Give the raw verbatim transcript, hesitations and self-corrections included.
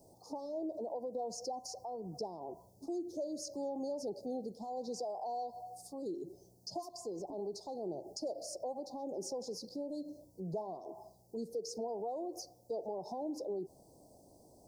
Crime and overdose deaths are down. Pre-K school meals and community colleges are all free. Taxes on retirement, tips, overtime, and Social Security, gone. We fixed more roads, built more homes, and we